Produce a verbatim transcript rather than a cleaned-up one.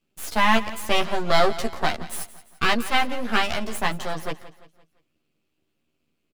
Stag, say hello to Quince. I'm sounding high-end essentials like